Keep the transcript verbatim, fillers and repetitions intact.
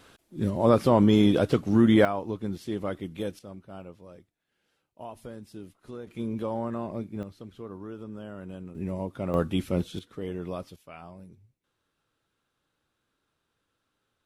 you know, oh, that's on me. I took Rudy out looking to see if I could get some kind of like offensive clicking going on, you know, some sort of rhythm there, and then, you know, all kind of our defense just created lots of fouling.